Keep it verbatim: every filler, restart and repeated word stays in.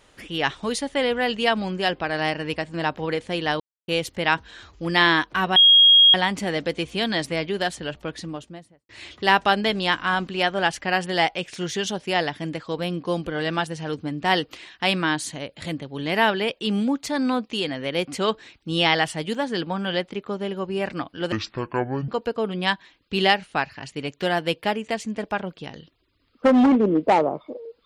Hoy se celebra el Día Mundial para la Erradicación de la Pobreza y la U N E espera una avalancha de peticiones de ayudas en los próximos meses. La pandemia ha ampliado las caras de la exclusión social, la gente joven con problemas de salud mental. Hay más eh, gente vulnerable y mucha no tiene derecho ni a las ayudas del bono eléctrico del gobierno. Lo destacaba en COPE Coruña Pilar Farjas, directora de Cáritas Interparroquial. Son muy limitadas.